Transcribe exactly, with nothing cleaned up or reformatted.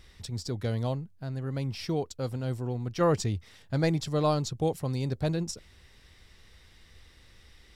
still going on, and they remain short of an overall majority and may need to rely on support from the independents.